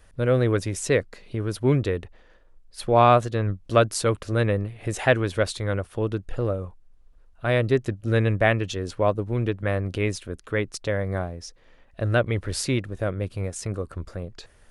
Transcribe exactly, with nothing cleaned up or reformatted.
Not only was he sick, he was wounded. Swathed in blood-soaked linen, his head was resting on a folded pillow. I undid the linen bandages while the wounded man gazed with great staring eyes, and let me proceed without making a single complaint.